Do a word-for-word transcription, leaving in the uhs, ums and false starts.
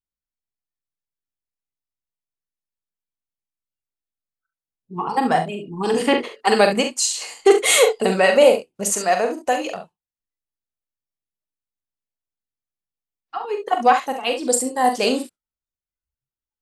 ما هو أنا مقاباه، ما هو أنا أنا ما كدبتش أنا مقاباه، بس مقاباه بالطريقة. آه، أنت براحتك عادي، بس أنت هتلاقيني